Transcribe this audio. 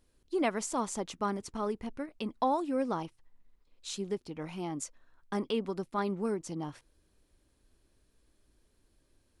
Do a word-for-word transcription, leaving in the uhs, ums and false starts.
You never saw such bonnets, Polly Pepper, in all your life." She lifted her hands, unable to find words enough.